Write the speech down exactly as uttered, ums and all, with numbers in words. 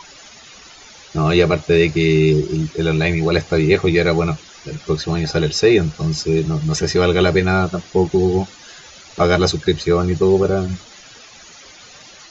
No, y aparte de que el, el online igual está viejo y ahora, bueno, el próximo año sale el seis, entonces no, no sé si valga la pena tampoco pagar la suscripción y todo para,